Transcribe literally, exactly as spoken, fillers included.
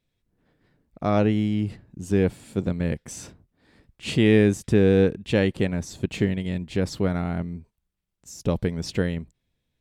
Artie Ziff for the mix. Cheers to Jake Ennis for tuning in just when I'm stopping the stream.